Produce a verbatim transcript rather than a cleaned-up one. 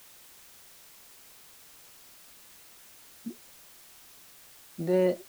で、